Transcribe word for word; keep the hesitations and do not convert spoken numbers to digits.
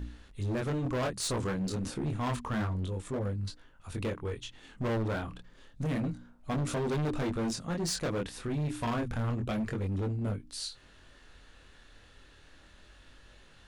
Eleven bright sovereigns and three half-crowns or florins, I forget which, rolled out. Then, unfolding the papers, I discovered three five-pound Bank of England notes.